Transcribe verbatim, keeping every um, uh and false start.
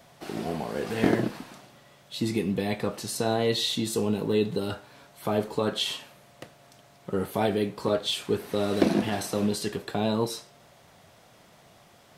Walmart right there. She's getting back up to size. She's the one that laid the five clutch, or a five egg clutch with uh, the Pastel Mystic of Kyle's.